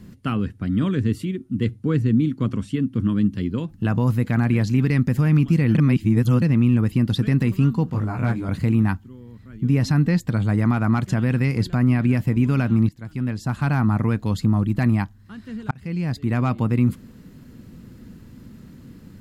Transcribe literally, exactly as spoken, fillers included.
Estado español, es decir, después de mil cuatrocientos noventa y dos. La Voz de Canarias Libre empezó a emitir el mes de octubre de mil novecientos setenta y cinco por la radio argelina. Días antes, tras la llamada Marcha Verde, España había cedido la administración del Sáhara a Marruecos y Mauritania. Argelia aspiraba a poder informar